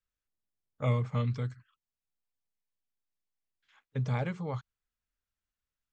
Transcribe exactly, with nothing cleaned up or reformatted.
اه فهمتك. انت عارف هو